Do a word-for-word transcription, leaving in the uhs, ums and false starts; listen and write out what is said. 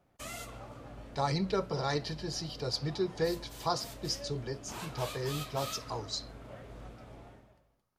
Dahinter breitete sich das Mittelfeld fast bis zum letzten Tabellenplatz aus.